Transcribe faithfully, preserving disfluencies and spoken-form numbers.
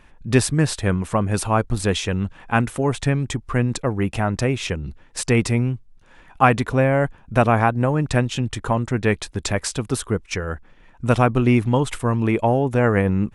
dismissed him from his high position and forced him to print a recantation, stating, "I declare that I had no intention to contradict the text of the Scripture, that I believe most firmly all therein